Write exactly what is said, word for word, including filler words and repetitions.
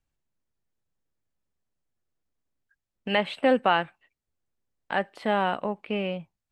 National park. अच्छा। Okay.